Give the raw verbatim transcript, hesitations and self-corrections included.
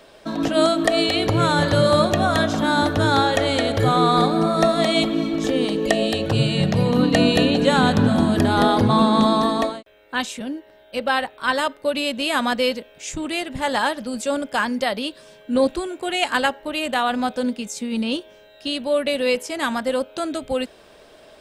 আসুন এবার আলাপ করিয়ে দিই আমাদের সুরের ভেলার দুজন কান্ডারি। নতুন করে আলাপ করিয়ে দেওয়ার মতন কিছুই নেই। কিবোর্ডে রয়েছেন আমাদের অত্যন্ত পরিচিত